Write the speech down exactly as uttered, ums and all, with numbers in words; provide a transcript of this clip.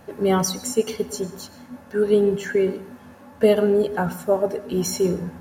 Mais un succès critique, Burning Tree, permit à Ford et C E